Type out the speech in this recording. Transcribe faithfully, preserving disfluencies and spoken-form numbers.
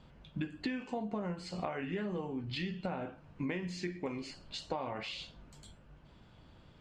The two components are yellow G-type main sequence stars.